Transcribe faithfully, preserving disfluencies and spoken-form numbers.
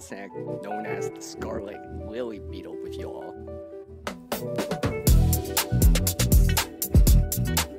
insect known as the scarlet lily beetle with you all.